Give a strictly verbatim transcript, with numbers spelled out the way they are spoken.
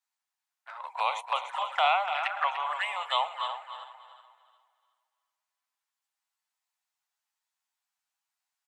Eu gosto, pode contar, não tem problema nenhum, não, não.